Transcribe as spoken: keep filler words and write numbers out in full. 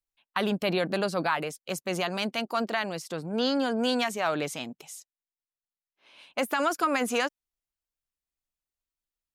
al interior de los hogares, especialmente en contra de nuestros niños, niñas y adolescentes. Estamos convencidos